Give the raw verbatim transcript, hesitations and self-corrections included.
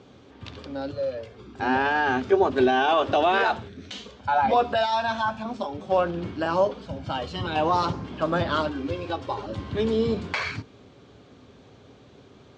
นั้นเลยอ่าก็หมดไปแล้วแต่ว่าอะไรหมดไปแล้วนะครับทั้งสองคนแล้วสงสัยใช่ไหมว่าทำไมอาร์มถึงไม่มีกระเป๋าไม่มี